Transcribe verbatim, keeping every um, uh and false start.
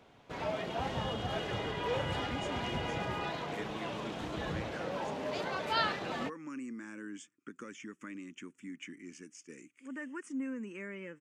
Your money matters because your financial future is at stake. Well, Doug, what's new in the area of